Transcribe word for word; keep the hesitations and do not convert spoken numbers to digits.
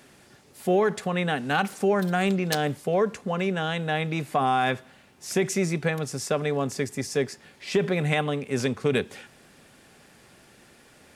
four twenty-nine, not four ninety-nine, four twenty-nine ninety-five. Six easy payments of seventy-one sixty-six. Shipping and handling is included.